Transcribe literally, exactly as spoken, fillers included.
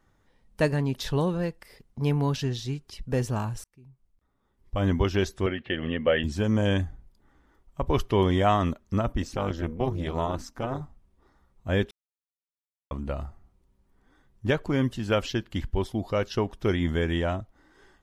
tak ani človek nemôže žiť bez lásky. Pane Bože, stvoriteľu neba i zeme, apoštol Ján napísal, že Boh je láska a je to pravda. Ďakujem ti za všetkých poslucháčov, ktorí veria,